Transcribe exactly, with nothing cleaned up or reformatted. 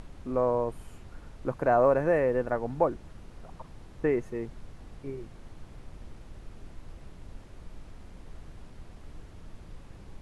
los, los creadores de, de Dragon Ball. Sí, sí. Y